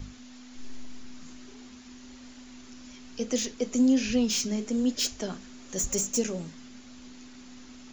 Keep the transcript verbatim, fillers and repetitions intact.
Это же это не женщина, это мечта. Тестостерон.